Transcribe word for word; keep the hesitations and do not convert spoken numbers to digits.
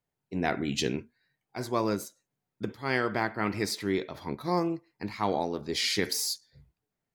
in that region, as well as the prior background history of Hong Kong and how all of this shifts